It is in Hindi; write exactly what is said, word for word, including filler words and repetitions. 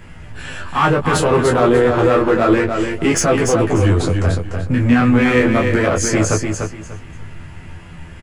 आज आपने सौ रुपए डाले, हजार रुपए डाले, एक साल के बाद कुछ भी हो सकता है। निन्यानवे, नब्बे, अस्सी,